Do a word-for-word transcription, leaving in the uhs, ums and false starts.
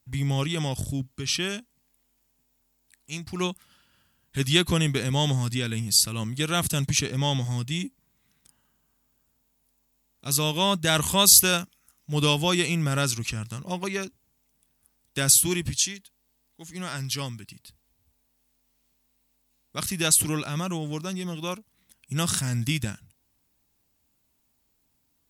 بیماری ما خوب بشه این پولو هدیه کنیم به امام هادی علیه السلام. میگه رفتن پیش امام هادی، از آقا درخواست مداوای این مرض رو کردن. آقا یه دستوری پیچید، گفت اینو انجام بدید. وقتی دستورالعمل رو آوردن یه مقدار اینا خندیدن.